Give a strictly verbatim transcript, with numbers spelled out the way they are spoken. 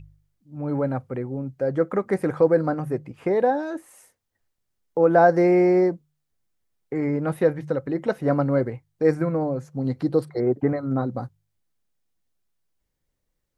Muy buena pregunta. Yo creo que es el joven manos de tijeras o la de, eh, no sé si has visto la película, se llama Nueve. Es de unos muñequitos que tienen un alma.